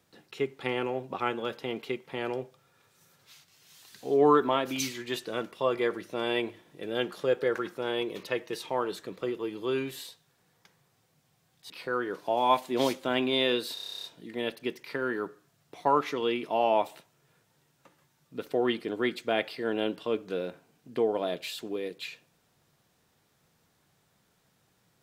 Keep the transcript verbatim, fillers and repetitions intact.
kick panel, behind the left-hand kick panel. Or it might be easier just to unplug everything and unclip everything and take this harness completely loose. Carrier off. The only thing is you're going to have to get the carrier partially off before you can reach back here and unplug the door latch switch.